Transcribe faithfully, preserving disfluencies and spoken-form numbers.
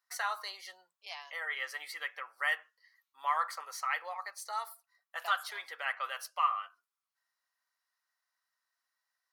South Asian yeah. areas, and you see like the red marks on the sidewalk and stuff. That's, that's not chewing tobacco. That's Bond.